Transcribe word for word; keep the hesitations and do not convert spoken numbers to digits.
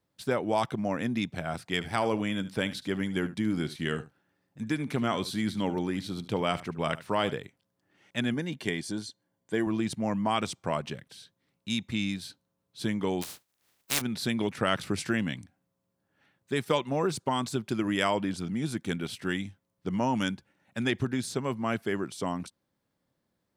that Walkmore Indie Pass gave Halloween and Thanksgiving their due this year and didn't come out with seasonal releases until after Black Friday. And in many cases, they released more modest projects, E Ps, singles, even single tracks for streaming. They felt more responsive to the realities of the music industry, the moment, and they produced some of my favorite songs.